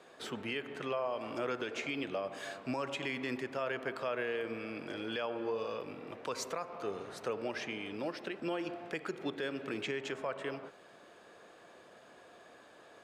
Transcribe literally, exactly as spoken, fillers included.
subiect, la rădăcini, la mărcile identitare pe care le-au păstrat strămoșii noștri. Noi, pe cât putem, prin ceea ce facem,